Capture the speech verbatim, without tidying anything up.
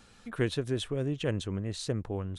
The secret of this worthy gentleman is simple and